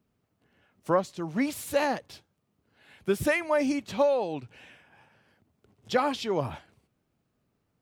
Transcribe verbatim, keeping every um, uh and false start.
for us to reset. The same way he told Joshua,